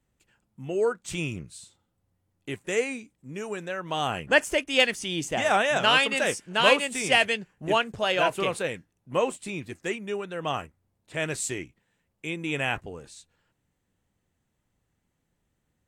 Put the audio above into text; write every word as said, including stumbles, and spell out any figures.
more teams, if they knew in their mind. Let's take the N F C East out. Yeah, yeah. Nine and, nine and teams, seven, one if, playoff That's game. what I'm saying. Most teams, if they knew in their mind, Tennessee, Indianapolis,